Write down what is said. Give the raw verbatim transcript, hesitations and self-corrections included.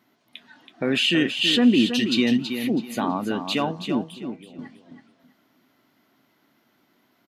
而是生理之间复杂的交互作用。